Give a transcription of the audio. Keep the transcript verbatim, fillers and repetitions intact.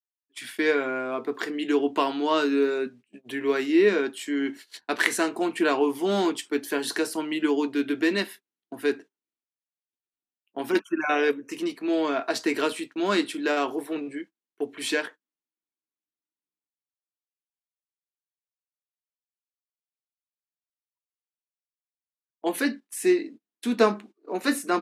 Tu fais euh, à peu près mille euros par mois de, du loyer. euh, Tu, après cinq ans, tu la revends, tu peux te faire jusqu'à cent mille euros de, de bénéf, en fait. En fait, tu l'as euh, techniquement euh, acheté gratuitement et tu l'as revendu pour plus cher. En fait, c'est tout un, en fait, c'est d'un